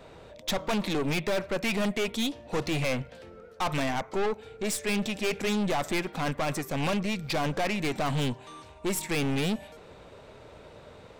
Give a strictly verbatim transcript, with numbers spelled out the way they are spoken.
छप्पन किलोमीटर प्रति घंटे की होती है। अब मैं आपको इस ट्रेन की केटरिंग या फिर खान पान से संबंधित जानकारी देता हूँ। इस ट्रेन में